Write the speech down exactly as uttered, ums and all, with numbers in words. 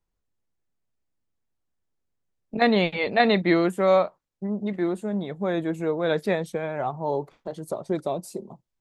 那你，那你比如说，你你比如说，你会就是为了健身，然后开始早睡早起吗？